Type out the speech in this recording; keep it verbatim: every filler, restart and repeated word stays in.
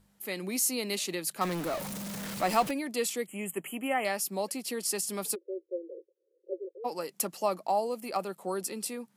Often we see initiatives come and go. By helping your district use the P B I S multi-tiered system of support framework as an outlet to plug all of the other cords into,